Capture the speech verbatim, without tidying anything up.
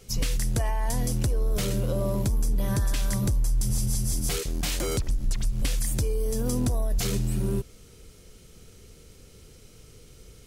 Take back your own now, but still more to prove.